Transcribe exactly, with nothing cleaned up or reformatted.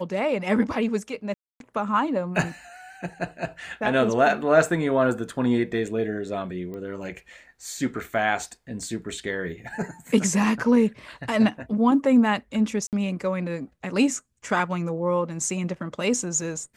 day, and everybody was getting attacked behind him. I know the, la- the last thing you want is the twenty-eight days later zombie, where they're like super fast and super scary. Exactly. And one thing that interests me in going to at least traveling the world and seeing different places is